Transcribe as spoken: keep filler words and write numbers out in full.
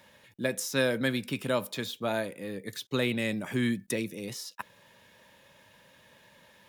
Let's uh, maybe kick it off just by uh, explaining who Dave is.